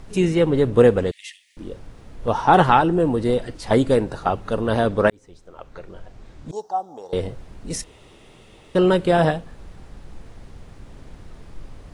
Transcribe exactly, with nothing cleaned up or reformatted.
चीज़ ये मुझे बुरे भले की शौक दिया, तो हर हाल में मुझे अच्छाई का इंतखाब करना है, बुराई से इज्तनाब करना है, ये काम मेरे हैं। इस चलना क्या है,